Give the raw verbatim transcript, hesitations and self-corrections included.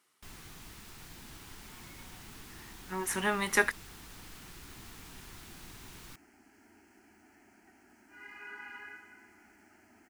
あ、それめちゃくち